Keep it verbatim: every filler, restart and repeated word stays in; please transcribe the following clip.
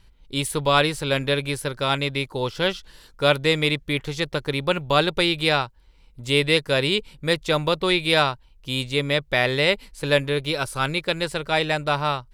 इस बारी सलैंडरै गी सरकाने दी कोशश करदे मेरी पिट्ठी च तकरीबन बल पेई गेआ, जेह्दे करी में चंभत होई गेआ की जे में पैह्‌लें सलैंडरै गी असानी कन्नै सरकाई लैंदा हा।